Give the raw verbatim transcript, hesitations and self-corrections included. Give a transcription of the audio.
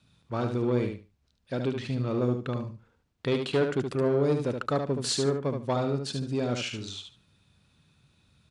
By the way, added Hinaloko, take care to throw away that cup of syrup of violets in the ashes.